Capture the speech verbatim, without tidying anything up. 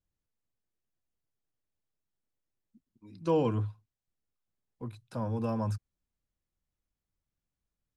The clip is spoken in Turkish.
Doğru. O, tamam, o daha mantıklı.